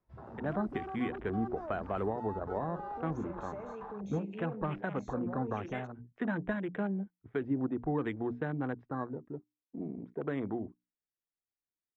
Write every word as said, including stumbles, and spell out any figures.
Et n'importe qui est connu pour faire valoir vos avoirs sans vous les prendre. Donc, quand vous pensez à votre premier compte bancaire, tu sais, dans le temps à l'école, vous faisiez vos dépôts avec vos scènes dans la petite enveloppe, là. Hum, c'était bien beau.